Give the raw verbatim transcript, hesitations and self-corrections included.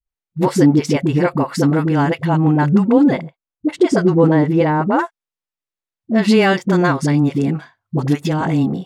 V osemdesiatych rokoch som robila reklamu na Dubonné. Ešte sa Dubonné vyrába? Žiaľ, to naozaj neviem, odvetila Amy.